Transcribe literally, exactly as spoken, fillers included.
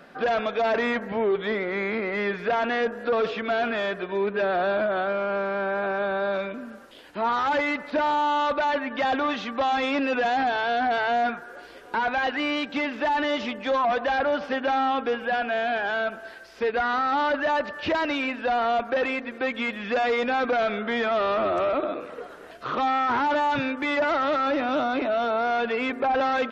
دم غریب بودی زن دشمنت بودم های تاب از گلوش با این رفت عوضی که زنش جهده رو صدا بزنم صدا زد کنیزا برید بگید زینبم بیا خواهرم بیاید این بلای